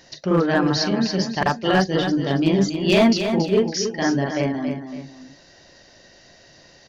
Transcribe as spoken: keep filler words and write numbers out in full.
programacions estables d'ajuntaments i ens públics que en depenen.